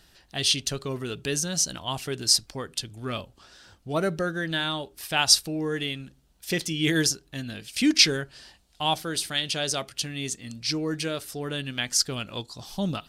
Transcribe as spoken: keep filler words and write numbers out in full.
as she took over the business and offered the support to grow. Whataburger now, fast forwarding fifty years in the future, offers franchise opportunities in Georgia, Florida, New Mexico, and Oklahoma.